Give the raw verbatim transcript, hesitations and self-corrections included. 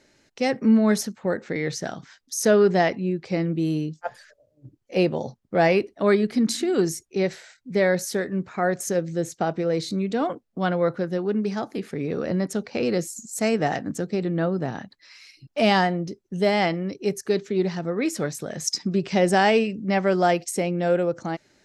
get more support for yourself so that you can be able, right? Or you can choose if there are certain parts of this population you don't want to work with that wouldn't be healthy for you. And it's okay to say that. And it's okay to know that. And then it's good for you to have a resource list, because I never liked saying no to a client